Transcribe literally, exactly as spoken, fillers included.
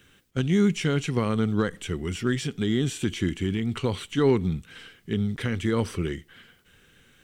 A new Church of Ireland rector was recently instituted in Cloughjordan in County Offaly.